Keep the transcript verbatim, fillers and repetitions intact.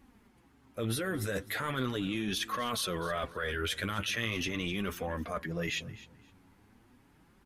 Observe that commonly used crossover operators cannot change any uniform population.